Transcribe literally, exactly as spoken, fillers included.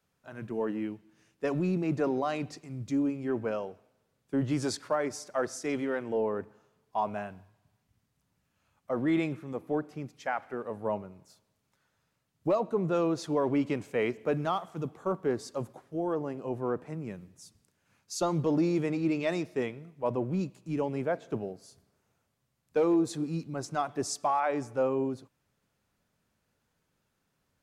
and adore you, that we may delight in doing your will. Through Jesus Christ, our Savior and Lord. Amen. A reading from the fourteenth chapter of Romans. Welcome those who are weak in faith, but not for the purpose of quarreling over opinions. Some believe in eating anything, while the weak eat only vegetables. Those who eat must not despise those